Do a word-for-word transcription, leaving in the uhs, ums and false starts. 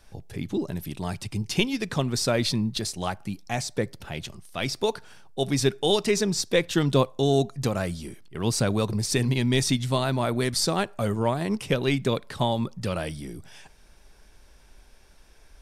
or people. And if you'd like to continue the conversation, just like the Aspect page on Facebook or visit autism spectrum dot org dot a u. You're also welcome to send me a message via my website, orion kelly dot com dot a u.